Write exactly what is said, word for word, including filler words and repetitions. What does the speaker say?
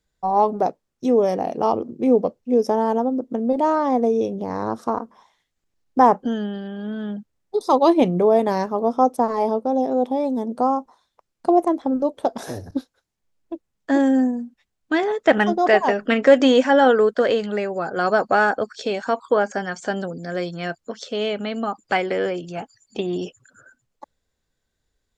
ลองแบบอยู่หลายๆรอบอยู่แบบอยู่จะนานแล้วมันแบบมันไม่ได้อะไรอย่างเงี้ยค่ะแบบอืมเขาก็เห็นด้วยนะเขาก็เข้าใจเขาก็เลยเออถ้าอย่างนั้นก็ก็ไปทำทำลูกเถอะ เออไม่แต่มันแต่แต่เขาก็แบบมันก็ดีถ้าเรารู้ตัวเองเร็วอะแล้วแบบว่าโอเคครอบครัวสนับสนุนอะไรอย่างเงี้ยแบบโอเคไม่เหมาะไปเลยอย่างเงี้ยดี